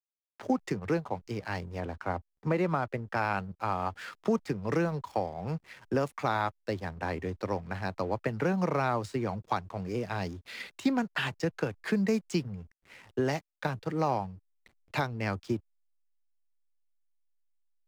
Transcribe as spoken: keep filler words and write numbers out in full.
พูดถึงเรื่องของเอไอเนี่ยแหละครับไม่ได้มาเป็นการอ่าพูดถึงเรื่องของ Lovecraft แต่อย่างใดโดยตรงนะครับแต่ว่าเป็นเรื่องราวสยองขวัญของเอไอที่มันอาจจะเกิดขึ้นได้จริงและการทดลองทางแนวคิด